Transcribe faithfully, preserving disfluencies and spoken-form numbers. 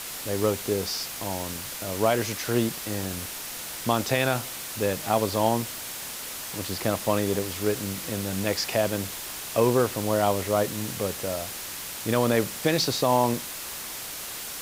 They wrote this on a writer's retreat in Montana that I was on, which is kind of funny that it was written in the next cabin over from where I was writing. But, uh, you know, when they finished the song,